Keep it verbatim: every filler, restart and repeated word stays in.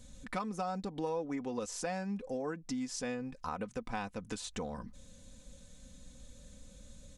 comes on to blow, we will ascend or descend out of the path of the storm.